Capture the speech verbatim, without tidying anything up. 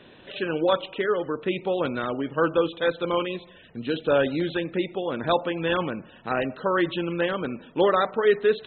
and watch care over people, and uh, we've heard those testimonies, and just uh, using people and helping them and uh, encouraging them. And Lord, I pray at this